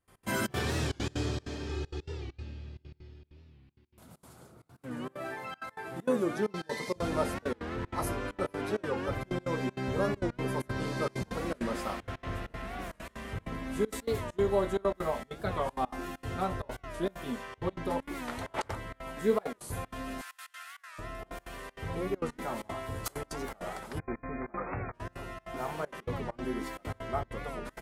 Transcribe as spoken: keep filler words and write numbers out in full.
いよいよ準備も整いまして、明日くがつじゅうよっか金曜日、ご覧のようにさせていただくことになりました。じゅうよん、じゅうご、じゅうろくのみっかかんは、なんと主演金ポイントじゅうばいです。営業時間はじゅういちじからにじゅうくじまで、何枚とろくばん出口からなんと徒歩